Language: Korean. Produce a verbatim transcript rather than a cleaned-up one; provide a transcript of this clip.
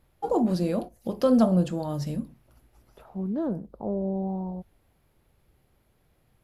거 보세요? 어떤 장르 좋아하세요? 저는, 어,